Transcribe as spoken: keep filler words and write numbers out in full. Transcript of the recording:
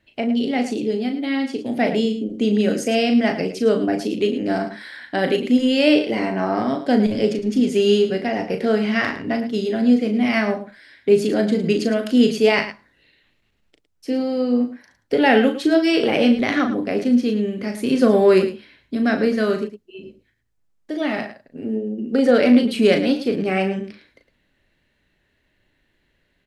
Em nghĩ là chị thứ nhất nha, chị cũng phải đi tìm hiểu xem là cái trường mà chị định ờ, ờ, định thi ấy là nó cần những cái chứng chỉ gì, với cả là cái thời hạn đăng ký nó như thế nào, để chị còn chuẩn bị cho nó kịp chị ạ. Chứ tức là lúc trước ấy là em đã học một cái chương trình thạc sĩ rồi, nhưng mà bây giờ thì tức là ừm, bây giờ em định chuyển ấy, chuyển ngành.